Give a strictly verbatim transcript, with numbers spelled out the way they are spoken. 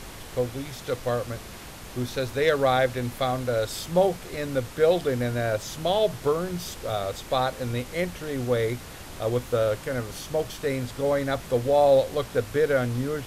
police department, who says they arrived and found uh, smoke in the building and a small burn uh, spot in the entryway uh, with the kind of smoke stains going up the wall. It looked a bit unusual.